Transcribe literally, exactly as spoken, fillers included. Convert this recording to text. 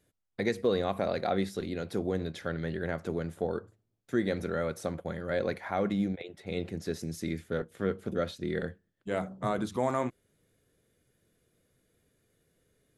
I guess building off that, like obviously, you know, to win the tournament, you're gonna have to win four, three games in a row at some point, right? Like, how do you maintain consistency for for for the rest of the year? Yeah, uh, just going on